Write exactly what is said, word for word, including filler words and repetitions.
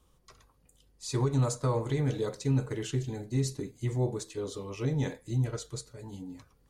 Сегодня настало время для активных и решительных действий и в области разоружения и нераспространения.